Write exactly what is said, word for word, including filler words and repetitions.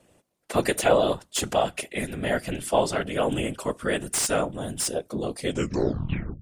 Pocatello, Chubbuck, and American Falls are the only incorporated settlements located there.